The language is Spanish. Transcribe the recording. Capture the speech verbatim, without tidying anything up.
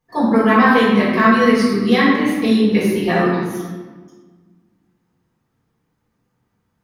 con programas de intercambio de estudiantes e investigadores.